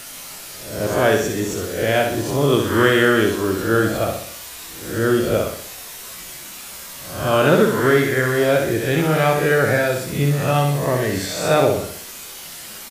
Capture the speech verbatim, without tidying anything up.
That's why it's, it's a bad, it's one of those gray areas where it's very tough. Very tough. Uh, another gray area, if anyone out there has income from a settlement,